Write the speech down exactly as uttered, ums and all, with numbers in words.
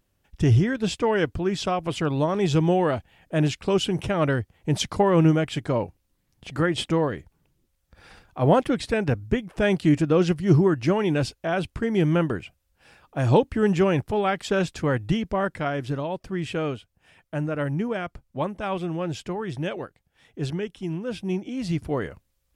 To hear the story of police officer Lonnie Zamora and his close encounter in Socorro, New Mexico. It's a great story. I want to extend a big thank you to those of you who are joining us as premium members. I hope you're enjoying full access to our deep archives at all three shows, and that our new app, one thousand one Stories Network, is making listening easy for you.